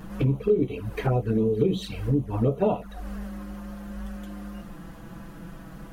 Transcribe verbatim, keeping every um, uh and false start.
including Cardinal Lucien Bonaparte.